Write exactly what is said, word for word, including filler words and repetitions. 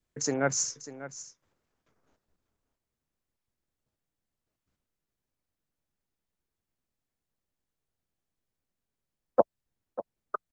singers singers